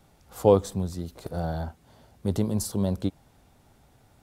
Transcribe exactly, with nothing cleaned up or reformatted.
Volksmusik äh, mit dem Instrument